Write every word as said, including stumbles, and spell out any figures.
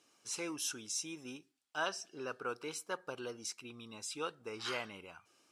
El seu suïcidi és la protesta per la discriminació de gènere.